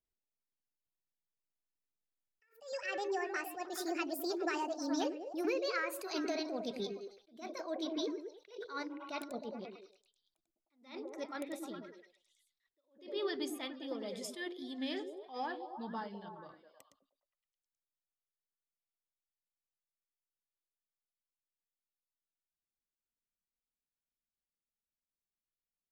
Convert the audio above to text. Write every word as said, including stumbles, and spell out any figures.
You added your password which you had received via the email, you will be asked to enter an O T P. To get the O T P, click on Get O T P and then click on Proceed. The O T P will be sent to your registered email or mobile number.